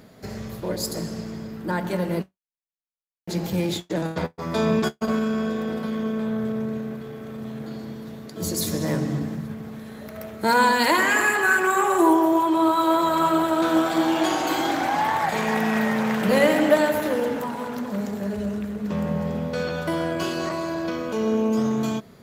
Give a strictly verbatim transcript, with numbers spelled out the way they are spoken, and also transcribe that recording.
Forced to not get an education. This is for them. I am an old woman named after my mother.